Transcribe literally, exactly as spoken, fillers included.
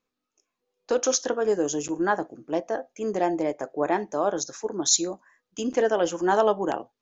Tots els treballadors a jornada completa tindran dret a quaranta hores de formació dintre de la jornada laboral.